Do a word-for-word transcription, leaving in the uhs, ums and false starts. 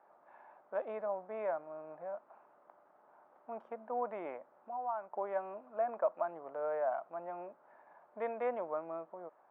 แล้วอีโทบี้อ่ะมึงเถอะมึงคิดดูดิเมื่อวานกูยังเล่นกับมันอยู่เลยอ่ะมันยังดิ้นดิ้นอยู่บนมือกูอยู่